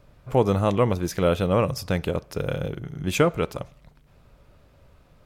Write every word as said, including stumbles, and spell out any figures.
podden handlar om att vi ska lära känna varandra, så tänker jag att eh, vi kör på detta.